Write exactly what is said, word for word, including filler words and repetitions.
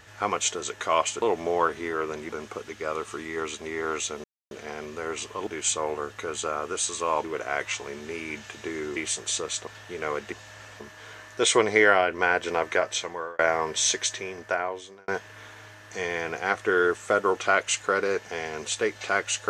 how much does it cost? A little more here than you've been put together for years and years, and and there's a little solar, because uh, this is all you would actually need to do a decent system. You know, a this one here, I imagine I've got somewhere around sixteen thousand in it, and after federal tax credit and state tax credit,